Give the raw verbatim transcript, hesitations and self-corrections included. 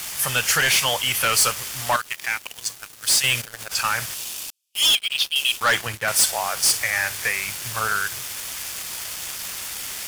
from the traditional ethos of market capitalism that we were seeing during the time. Right-wing death squads, and they murdered